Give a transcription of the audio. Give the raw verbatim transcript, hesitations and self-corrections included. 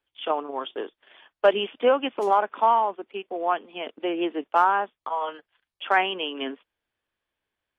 showing horses. But he still gets a lot of calls of people wanting his, his advice on training and